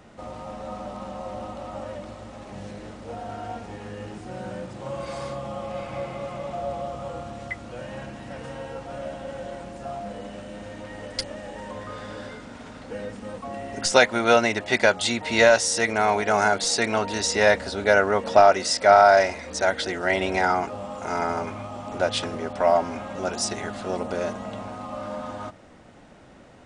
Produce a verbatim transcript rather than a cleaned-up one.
Looks like we will need to pick up G P S signal. We don't have signal just yet because we got a real cloudy sky. It's actually raining out. Um, that shouldn't be a problem. Let it sit here for a little bit.